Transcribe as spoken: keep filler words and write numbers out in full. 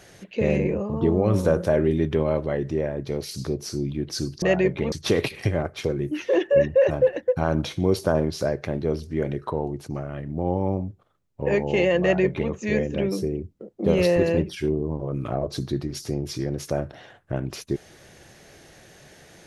Okay. And the ones that I Oh, really don't have idea, I just go to YouTube to then they again put. to check actually. You understand? And most times I can just be on a call with my mom or Okay, and then my they put you girlfriend and through. say, just put me Yeah. through on how to do these things, you understand? And they